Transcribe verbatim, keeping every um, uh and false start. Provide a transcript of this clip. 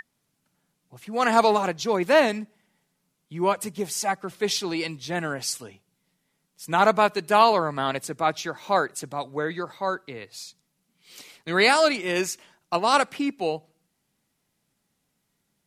Well, if you want to have a lot of joy, then you ought to give sacrificially and generously. It's not about the dollar amount. It's about your heart. It's about where your heart is. The reality is, a lot of people